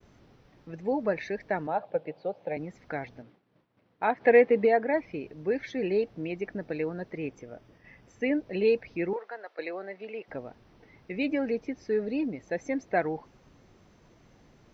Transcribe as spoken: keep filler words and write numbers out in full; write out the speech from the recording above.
в двух больших томах по пятьсот страниц в каждом. Автор этой биографии – бывший лейб-медик Наполеона третьего, сын лейб-хирурга Наполеона Великого. Видел Летицию в Риме совсем старух.